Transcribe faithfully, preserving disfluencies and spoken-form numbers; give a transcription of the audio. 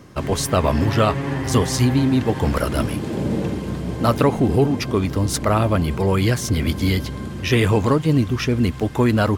A postava muža so sivými bokombradami. Na trochu horúčkovitom správaní bolo jasne vidieť, že jeho vrodený duševný pokoj narušuje